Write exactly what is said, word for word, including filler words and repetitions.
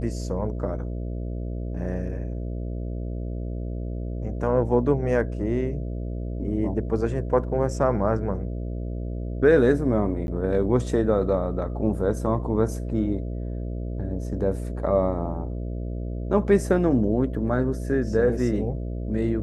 de sono, cara. É, Então eu vou dormir aqui e depois a gente pode conversar mais, mano. Beleza, meu amigo. É, eu gostei da, da, da conversa. É uma conversa que é, se deve ficar não pensando muito, mas você Sim, deve sim. meio